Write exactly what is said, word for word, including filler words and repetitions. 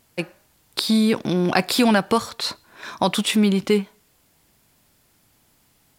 à qui on, à qui on apporte en toute humilité.